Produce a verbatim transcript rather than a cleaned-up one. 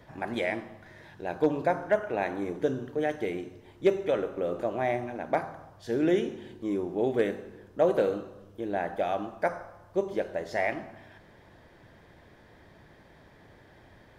mạnh dạn là cung cấp rất là nhiều tin có giá trị, giúp cho lực lượng công an là bắt xử lý nhiều vụ việc đối tượng như là trộm cắp, cướp giật tài sản.